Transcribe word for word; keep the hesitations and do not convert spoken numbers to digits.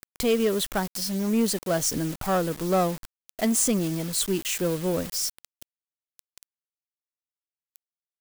Octavia was practicing a music lesson in the parlor below, and singing in a sweet, shrill voice.